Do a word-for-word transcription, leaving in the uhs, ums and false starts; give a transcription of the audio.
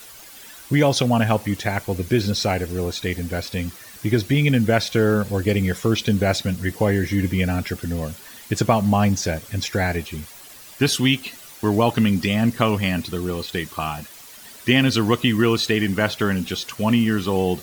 We also want to help you tackle the business side of real estate investing, because being an investor or getting your first investment requires you to be an entrepreneur. It's about mindset and strategy. This week, we're welcoming Dan Cohan to the Real Estate Pod. Dan is a rookie real estate investor and at just twenty years old,